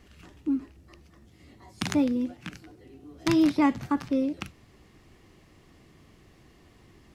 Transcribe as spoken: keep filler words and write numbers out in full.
Ça y est. Ça y est, j'ai attrapé.